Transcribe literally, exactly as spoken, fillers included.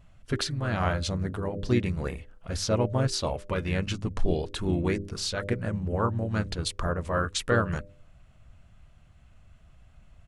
Fixing my eyes on the girl pleadingly, I settled myself by the edge of the pool to await the second and more momentous part of our experiment.